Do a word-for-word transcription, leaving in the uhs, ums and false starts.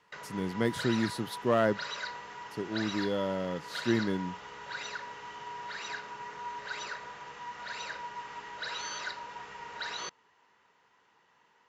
listeners, make sure you subscribe to all the uh, streaming